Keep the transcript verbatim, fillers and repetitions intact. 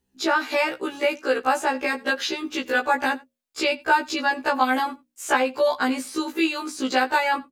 च्या हेर उल्लेख करपासारक्या दक्षिण चित्रपटांत चेक्का चिवंता वाणम, सायको आनी सूफीयुम सुजातायम.